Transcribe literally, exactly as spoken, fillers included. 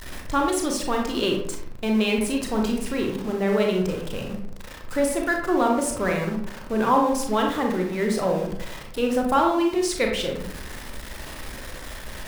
Thomas was twenty-eight and Nancy twenty-three when their wedding day came. Christopher Columbus Graham, when almost one hundred years old, gave the following description